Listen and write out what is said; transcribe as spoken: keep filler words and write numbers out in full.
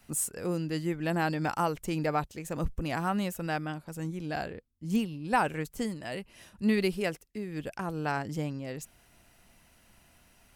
under julen här nu med allting. Det har varit liksom upp och ner. Han är en sån där människa som gillar, gillar rutiner. Nu är det helt ur alla gänger.